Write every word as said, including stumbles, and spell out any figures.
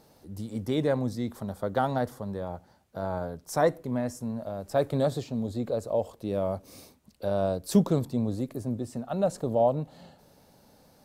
die Idee der Musik, von der Vergangenheit, von der äh, zeitgemäßen, äh, zeitgenössischen Musik als auch der äh, zukünftigen Musik ist ein bisschen anders geworden.